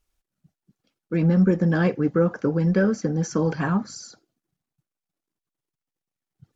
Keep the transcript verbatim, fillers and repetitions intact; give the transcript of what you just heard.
Remember the night we broke the windows in this old house?